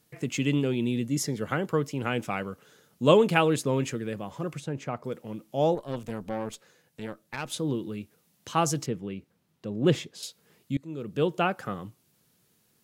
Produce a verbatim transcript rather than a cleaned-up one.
that you didn't know you needed. These things are high in protein, high in fiber, low in calories, low in sugar. They have one hundred percent chocolate on all of their bars. They are absolutely, positively delicious. You can go to built dot com